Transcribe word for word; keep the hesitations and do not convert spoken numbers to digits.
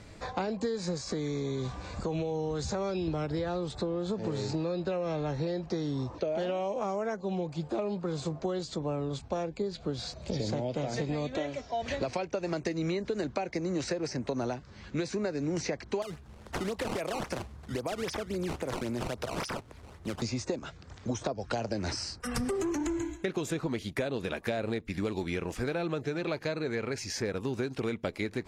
Antes, este, como estaban bardeados todo eso, pues eh. no entraba la gente. Y, pero ahora como quitaron presupuesto para los parques, pues se, exacta, nota. se nota. La falta de mantenimiento en el Parque Niños Héroes en Tonalá no es una denuncia actual, sino que se arrastra de varias administraciones atrás. Notisistema, Gustavo Cárdenas. El Consejo Mexicano de la Carne pidió al gobierno federal mantener la carne de res y cerdo dentro del paquete